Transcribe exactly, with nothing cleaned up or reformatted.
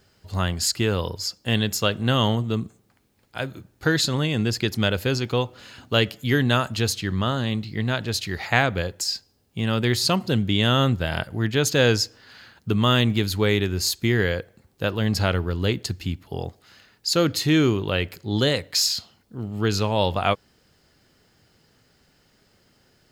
applying skills. And it's like, no, the I personally, and this gets metaphysical, like you're not just your mind, you're not just your habits. You know, there's something beyond that. We're just as the mind gives way to the spirit that learns how to relate to people, so too, like licks resolve out.